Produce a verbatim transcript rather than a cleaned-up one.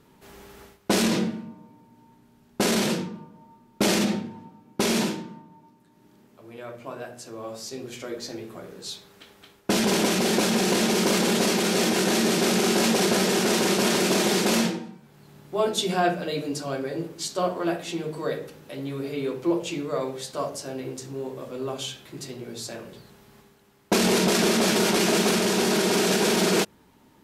And we now apply that to our single stroke semiquavers. Once you have an even timing, start relaxing your grip and you will hear your blotchy roll start turning into more of a lush, continuous sound.